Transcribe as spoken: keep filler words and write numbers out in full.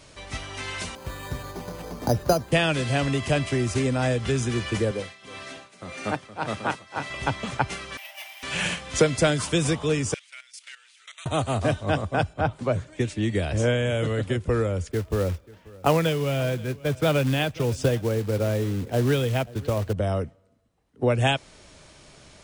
I stopped counting how many countries he and I had visited together. Sometimes physically, sometimes spiritually. But good for you guys. Yeah, yeah, well, good for us. Good for us. I want to. Uh, that, that's not a natural segue, but I, I really have to talk about what happened.